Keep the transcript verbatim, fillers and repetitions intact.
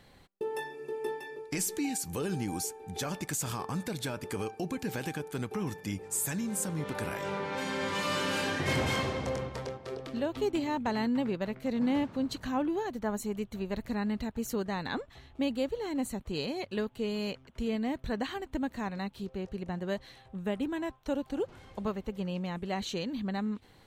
S B S World News ජාතික සහ අන්තර්ජාතිකව ඔබට වැදගත් වන ප්‍රවෘත්ති සැනින් සමීප කරයි. ලෝකෙ දිහා බලන්න විවර කරන පුංචි කවුළුව අද දවසේදීත් විවර කරන්නට අපි සූදානම්. මේ ගෙවිලා යන සතියේ ලෝකයේ තියෙන ප්‍රධානතම කාරණා කීපය පිළිබඳව වැඩිමනත් තොරතුරු ඔබ වෙත ගෙනීමේ අභිලාෂයෙන් එහෙමනම්